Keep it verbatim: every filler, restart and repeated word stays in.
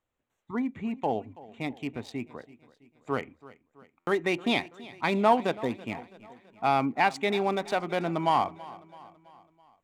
Three people can't keep a secret. Three. Three, they can't. I know that they can't. Um, ask anyone that's ever been in the mob.